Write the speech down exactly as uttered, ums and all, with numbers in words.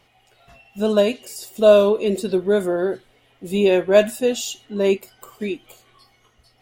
The lakes flow into the river via Redfish Lake Creek.